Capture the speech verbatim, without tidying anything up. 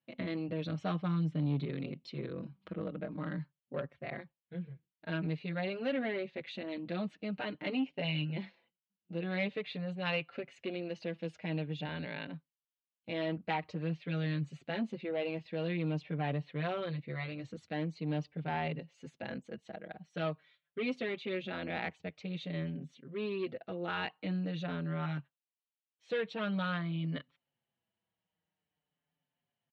and there's no cell phones, then you do need to put a little bit more work there. Mm-hmm. Um, if you're writing literary fiction, don't skimp on anything. Literary fiction is not a quick skimming the surface kind of a genre. And back to the thriller and suspense. If you're writing a thriller, you must provide a thrill. And if you're writing a suspense, you must provide suspense, et cetera. So research your genre expectations. Read a lot in the genre. Search online.